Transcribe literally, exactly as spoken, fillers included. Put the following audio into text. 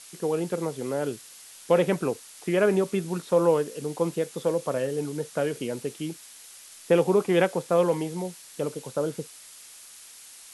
que vuelo internacional. Por ejemplo, si hubiera venido Pitbull solo, en un concierto solo para él, en un estadio gigante aquí, te lo juro que hubiera costado lo mismo que a lo que costaba el festival.